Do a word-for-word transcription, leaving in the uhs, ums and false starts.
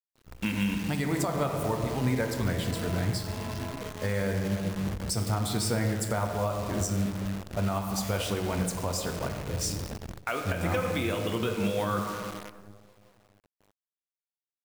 Mm-hmm. Again, we talked about before, people need explanations for things. And sometimes just saying it's bad luck isn't enough, especially when it's clustered like this. I, I think I would be a little bit more